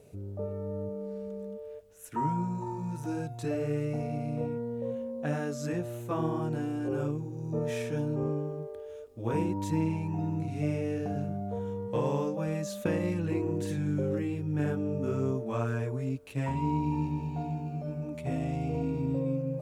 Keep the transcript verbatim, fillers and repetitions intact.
Through the day, as if on an ocean, waiting here, always failing to remember why we came, came.